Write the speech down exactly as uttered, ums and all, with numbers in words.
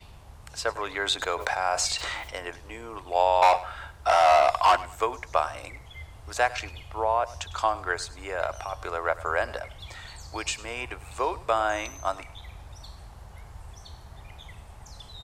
several years ago passed a new law uh, on vote buying. It was actually brought to Congress via a popular referendum, which made vote buying on the